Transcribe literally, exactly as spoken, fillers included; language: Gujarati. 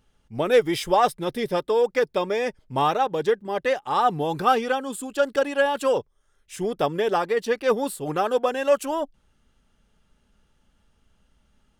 મને વિશ્વાસ નથી થતો કે તમે મારા બજેટ માટે આ મોંઘા હીરાનું સૂચન કરી રહ્યા છો! શું તમને લાગે છે કે હું સોનાનો બનેલો છું?